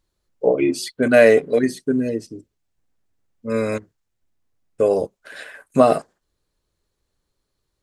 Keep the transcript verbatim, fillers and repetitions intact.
美味しくない、美味しくないし。うん。そう。まあ、